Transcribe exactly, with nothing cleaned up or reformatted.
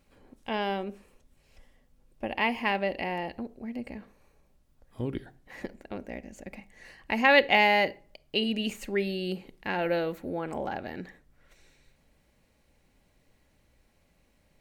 Um, but I have it at, oh, where'd it go? Oh, dear. Oh, there it is. Okay. I have it at eighty-three out of one eleven.